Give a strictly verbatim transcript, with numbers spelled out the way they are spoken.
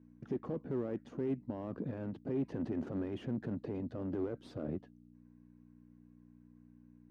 The copyright, trademark, and patent information contained on the website